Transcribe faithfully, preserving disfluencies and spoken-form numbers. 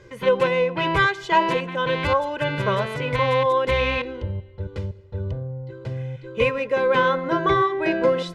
This is the way we brush our teeth on a cold and frosty morning. Here we go round the mulberry bush.